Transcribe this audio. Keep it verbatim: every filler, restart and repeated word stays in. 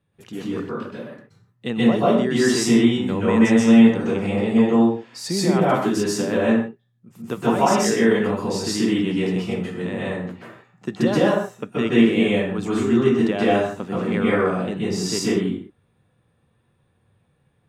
fiftieth birthday. In, in Light Beer City, No Man's Land, or the Panhandle, soon after this event, the Vice area in Oklahoma City again came to an end. The death, the death of Big, Big Ann was really the death of an era in the city.